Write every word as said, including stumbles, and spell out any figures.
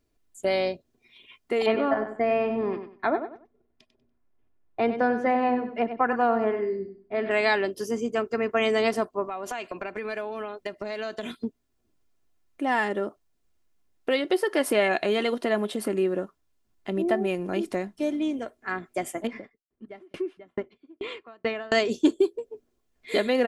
Sí. Te digo, Entonces, a ver, entonces es por dos el, el regalo. Entonces, si tengo que me ir poniendo en eso, pues vamos a ir, comprar primero uno, después el otro. claro. Pero yo pienso que sí, a ella le gustaría mucho ese libro. A mí también, Uy, ¿oíste? qué lindo. Ah, ya sé. ¿Oíste? Ya sé, ya sé. Cuando te gradué. Ya me